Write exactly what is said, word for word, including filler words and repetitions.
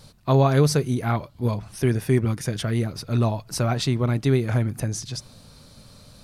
Oh, I also eat out, well, through the food blog, et cetera. I eat out a lot. So actually, when I do eat at home, it tends to just